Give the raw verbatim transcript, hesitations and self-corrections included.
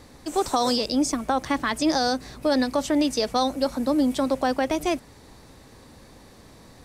不同也影响到开罚金额。为了能够顺利解封，有很多民众都乖乖待在。